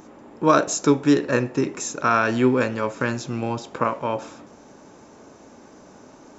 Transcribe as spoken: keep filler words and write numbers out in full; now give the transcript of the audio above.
what stupid antics are you and your friends most proud of